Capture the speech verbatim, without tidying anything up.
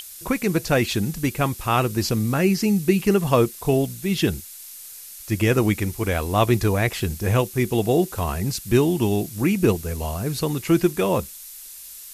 quick invitation to become part of this amazing beacon of hope called Vision. Together we can put our love into action to help people of all kinds build or rebuild their lives on the truth of God.